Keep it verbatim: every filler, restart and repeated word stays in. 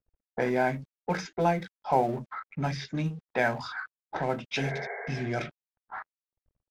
Beiau wrth blaid How wnaethon ni dewch project hir.